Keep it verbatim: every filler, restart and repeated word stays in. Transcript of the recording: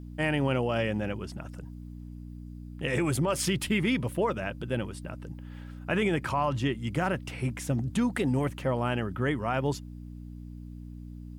Manning went away, and then it was nothing. It was must-see T V before that, but then it was nothing. I think in the college, you, you got to take some. Duke and North Carolina are great rivals.